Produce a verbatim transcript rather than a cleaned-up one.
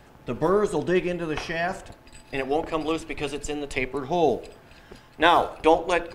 The burrs will dig into the shaft and it won't come loose because it's in the tapered hole. Now, don't let